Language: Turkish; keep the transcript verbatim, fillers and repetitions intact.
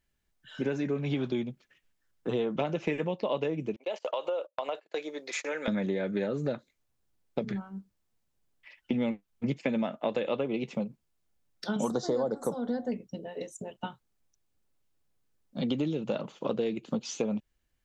Biraz ironi gibi duydum. Ee, ben de feribotla adaya giderim. Gerçi ada ana kıta gibi düşünülmemeli ya biraz da. Tabii. Yani. Bilmiyorum. Gitmedim ben. Ada, ada bile gitmedim. Aslında orada şey var ya. Kap- oraya da gidilir İzmir'den. Gidilir de adaya gitmek isterim.